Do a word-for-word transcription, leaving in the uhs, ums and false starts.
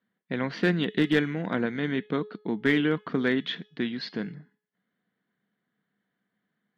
Elle enseigne également à la même époque au Baylor College de Houston.